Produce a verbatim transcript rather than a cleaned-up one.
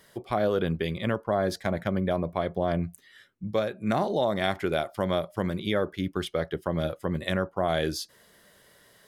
Copilot and Bing Enterprise kind of coming down the pipeline. But not long after that, from a from an E R P perspective, from a from an enterprise